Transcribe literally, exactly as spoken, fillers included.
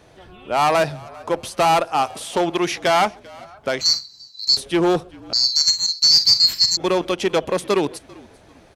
Dále Kopstar a Soudružka, takže stihu budou točit do prostoru.